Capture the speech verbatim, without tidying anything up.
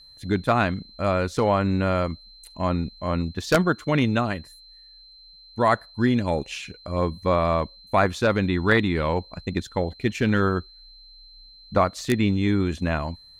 It's a good time. Uh, so on uh, on on December twenty-ninth, Brock Greenhalgh of uh, five seventy Radio, I think it's called Kitchener dot City News now,